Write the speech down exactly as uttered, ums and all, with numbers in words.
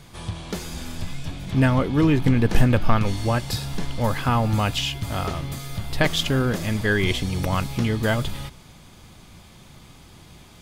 Now it really is going to depend upon what or how much um, texture and variation you want in your grout.